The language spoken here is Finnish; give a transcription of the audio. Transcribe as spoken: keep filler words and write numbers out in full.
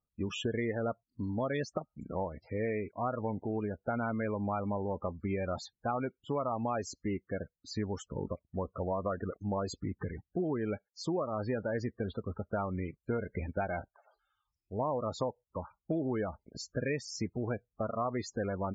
Jussi Riihelä, morjesta. Noi, hei, arvon kuulijat, tänään meillä on maailmanluokan vieras. Tää on nyt suoraan MySpeaker-sivustolta, moikka vaan kaikille MySpeakerin puhujille. Suoraan sieltä esittelystä, koska tää on niin törkeen täräyttävä. Laura Sokka, puhuja, stressipuhetta ravistelevan